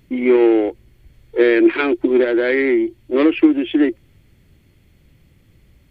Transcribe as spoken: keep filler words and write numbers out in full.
iyo maxaan ku yiraahdaa noloshooda siday